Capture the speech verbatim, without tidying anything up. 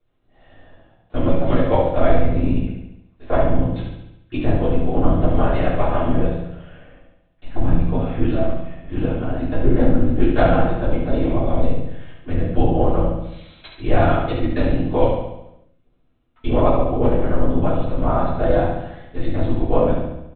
tämmöinen koktaili, niin sai mut ikään kuin, niin kuin unohtamaan ja vähän myös vähän niin kuin hylä, hyläämään sitä, hylkäämään, hylkäämään sitä, mitä Jumala oli meille puhunut. Ja, ja sitten niin kuin Jumala puhuu nimenomaan tuvatusta maasta ja, ja sitä sukupolvet